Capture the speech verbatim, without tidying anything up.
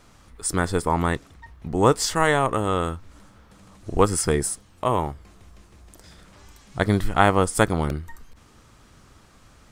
Smash Test All Might. But let's try out uh what's his face? Oh, I can I have a second one.